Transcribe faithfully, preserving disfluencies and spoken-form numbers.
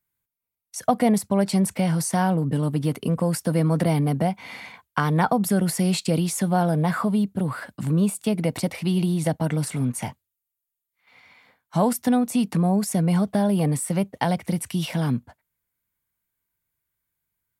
Z oken společenského sálu bylo vidět inkoustově modré nebe a na obzoru se ještě rýsoval nachový pruh v místě, kde před chvílí zapadlo slunce. Houstnoucí tmou se myhotal jen svit elektrických lamp.